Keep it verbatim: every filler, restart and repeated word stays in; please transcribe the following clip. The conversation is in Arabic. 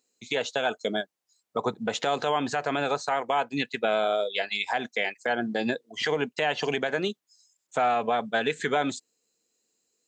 فيها اشتغل كمان. فكنت بشتغل طبعا من الساعه تمانية لغايه الساعه أربعة، الدنيا بتبقى يعني هلكه يعني فعلا، والشغل بتاعي شغل بدني، فبلف بقى